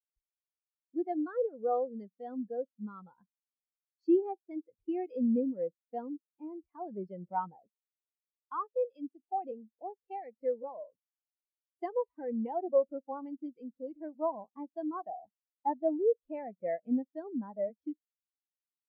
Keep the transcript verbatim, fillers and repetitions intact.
With a minor role in the film Ghost Mama, she has since appeared in numerous film and television dramas, often in supporting or character roles. Some of her notable performances include her role as the mother of the lead character in the film Mother two